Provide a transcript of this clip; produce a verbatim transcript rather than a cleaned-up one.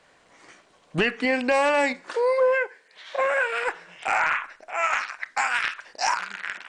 Wypierdalaj!